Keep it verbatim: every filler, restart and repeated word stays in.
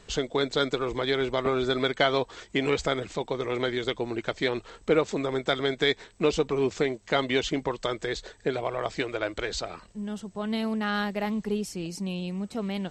se encuentra entre los mayores valores del mercado y no está en el foco de los medios de comunicación, pero fundamentalmente no se producen cambios importantes en la valoración de la empresa. No supone una gran crisis, ni mucho menos.